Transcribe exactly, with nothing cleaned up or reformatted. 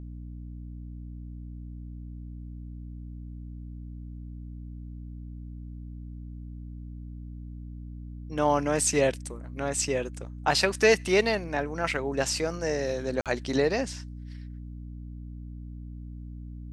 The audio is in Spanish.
No, no es cierto, no es cierto. ¿Allá ustedes tienen alguna regulación de, de los alquileres?